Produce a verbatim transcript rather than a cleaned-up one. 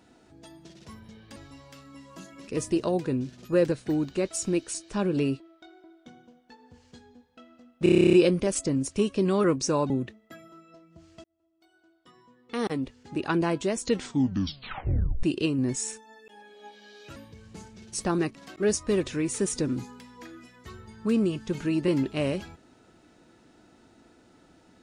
Is the organ where the food gets mixed thoroughly. The intestines take in or absorb food, and the undigested food is the anus. Stomach, respiratory system. We need to breathe in air